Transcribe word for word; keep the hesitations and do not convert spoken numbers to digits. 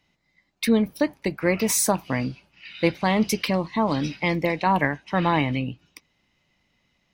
To inflict the greatest suffering, they plan to kill Helen and their daughter Hermione.